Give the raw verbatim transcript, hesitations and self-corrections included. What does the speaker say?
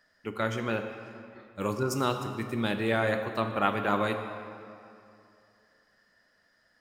dokážeme rozeznat, kdy ty média jako tam právě dávají